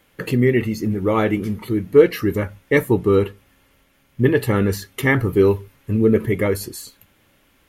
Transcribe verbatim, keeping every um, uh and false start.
Other communities in the riding include Birch River, Ethelbert, Minitonas, Camperville, and Winnipegosis.